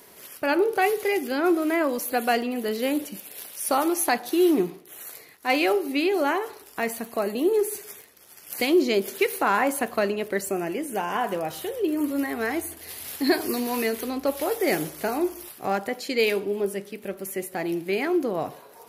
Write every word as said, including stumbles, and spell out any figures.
Para não estar entregando, né, os trabalhinhos da gente só no saquinho. Aí eu vi lá as sacolinhas. Tem gente que faz sacolinha personalizada, eu acho lindo, né? Mas no momento não tô podendo. Então, ó, até tirei algumas aqui para vocês estarem vendo, ó.